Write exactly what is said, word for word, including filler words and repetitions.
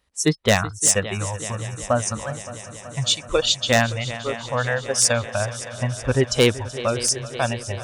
"Sit down," said the old woman pleasantly, and she pushed Jem into a corner of the sofa and put a table close in front of him.